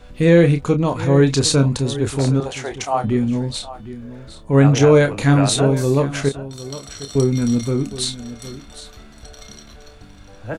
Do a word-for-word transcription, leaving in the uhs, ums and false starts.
Here he could not hurry dissenters before military tribunals, or enjoy at council the luxury of swoon in the boots.